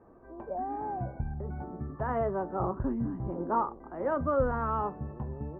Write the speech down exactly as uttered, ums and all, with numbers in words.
誰だかわかりませんが、ありがとうございます。